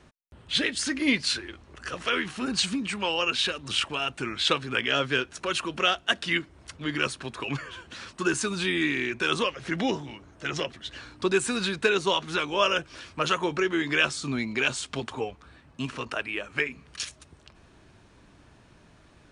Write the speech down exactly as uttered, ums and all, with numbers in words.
Gente, seguinte, Rafael Infante, vinte e uma horas, Teatro dos Quatro, Shopping da Gávea. Você pode comprar aqui, no ingresso ponto com. Tô descendo de Teresópolis, Friburgo, Teresópolis. Tô descendo de Teresópolis agora, mas já comprei meu ingresso no ingresso ponto com. Infantaria, vem!